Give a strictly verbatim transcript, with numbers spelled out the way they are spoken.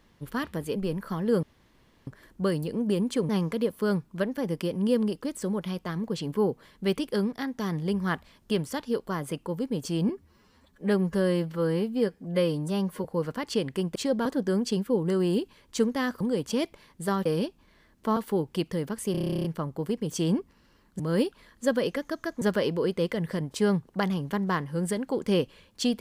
phát và diễn biến khó lường. Bởi những biến chủng, ngành các địa phương vẫn phải thực hiện nghiêm nghị quyết số một trăm hai mươi tám của Chính phủ về thích ứng an toàn, linh hoạt, kiểm soát hiệu quả dịch covid mười chín. Đồng thời với việc đẩy nhanh phục hồi và phát triển kinh tế, chưa báo Thủ tướng Chính phủ lưu ý chúng ta không người chết do thế, phó phủ kịp thời vaccine phòng covid mười chín mới. Do vậy các cấp các do vậy Bộ Y tế cần khẩn trương ban hành văn bản hướng dẫn cụ thể chi tiết